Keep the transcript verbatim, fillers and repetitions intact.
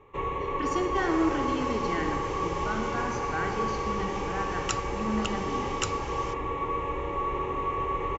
Presenta un relieve llano, con pampas, valles, una quebrada y una llanura.